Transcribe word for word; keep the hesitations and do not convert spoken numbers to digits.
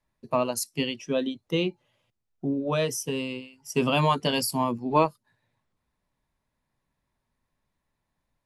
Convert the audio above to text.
par la spiritualité. Ouais, c'est, c'est vraiment intéressant à voir.